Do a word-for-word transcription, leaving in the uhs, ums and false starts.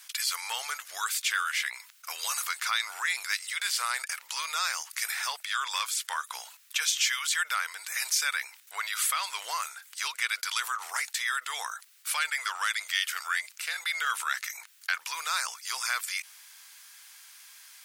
It is a moment worth cherishing. A one-of-a-kind ring that you design at Blue Nile can help your love sparkle. Just choose your diamond and setting. When you've found the one, you'll get it delivered right to your door. Finding the right engagement ring can be nerve-wracking. At Blue Nile, you'll have the